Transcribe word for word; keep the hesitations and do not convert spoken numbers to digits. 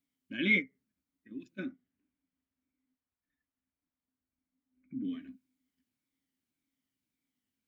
Dale, ¿te gusta? Bueno.